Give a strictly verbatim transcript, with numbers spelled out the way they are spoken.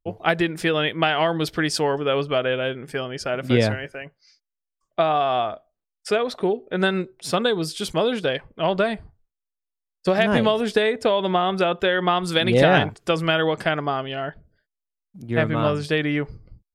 I didn't feel any. My arm was pretty sore, but that was about it. I didn't feel any side effects yeah. or anything. Uh, so that was cool. And then Sunday was just Mother's Day all day. So happy nice. Mother's Day to all the moms out there. Moms of any yeah. kind. Doesn't matter what kind of mom you are. You're happy Mother's Day to you.